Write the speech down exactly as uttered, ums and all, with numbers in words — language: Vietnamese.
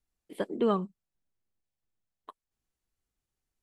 dẫn đường.